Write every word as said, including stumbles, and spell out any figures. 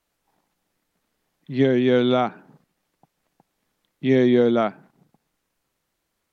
Yö yö la. Yö yö la.